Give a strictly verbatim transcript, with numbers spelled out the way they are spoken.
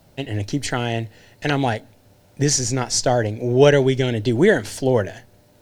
and, and I keep trying. And I'm like, this is not starting. What are we going to do? We're in Florida.